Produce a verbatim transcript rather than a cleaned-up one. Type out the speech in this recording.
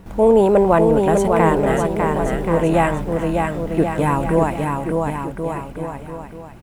พรุ่งนี้มันวันหยุดราชการนะดูหรือยังหยุดยาวด้วยยาวด้วย